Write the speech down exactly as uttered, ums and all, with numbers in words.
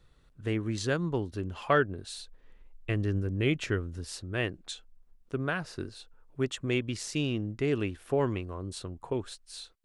They resembled in hardness and in the nature of the cement the masses which may be seen daily forming on some coasts.